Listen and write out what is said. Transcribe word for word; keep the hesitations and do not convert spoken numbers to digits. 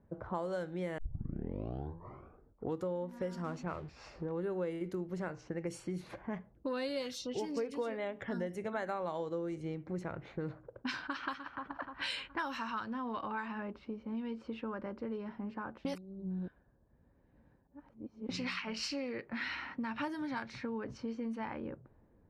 烤冷面我都非常想吃，我就唯独不想吃那个西餐。我也是，我回国连肯德基跟麦当劳我都已经不想吃了。那我还好，那我偶尔还会吃一些，因为其实我在这里也很少吃。嗯，其实还是哪怕这么少吃，我其实现在也